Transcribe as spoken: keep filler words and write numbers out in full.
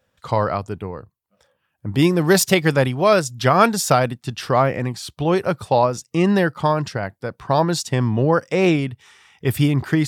car out the door. And being the risk taker that he was, John decided to try and exploit a clause in their contract that promised him more aid if he increased